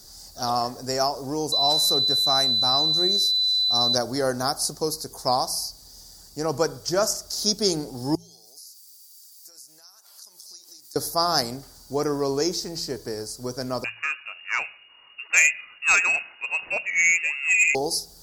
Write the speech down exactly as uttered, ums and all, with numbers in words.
Um, they all, rules also define boundaries um, that we are not supposed to cross. You know, but just keeping rules does not completely define what a relationship is with another. Rules